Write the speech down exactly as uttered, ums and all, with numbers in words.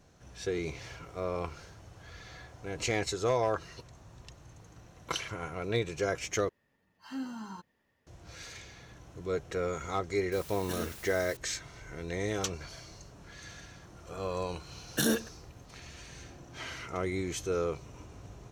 See, uh, now chances are I need to jack the truck, but uh, I'll get it up on the jacks, and then uh, I'll use the